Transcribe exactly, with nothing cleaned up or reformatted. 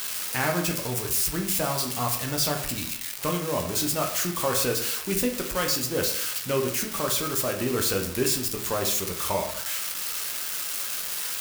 Average of over three thousand dollars off M S R P. Don't get me wrong, this is not TrueCar says, we think the price is this. No, the TrueCar certified dealer says this is the price for the car.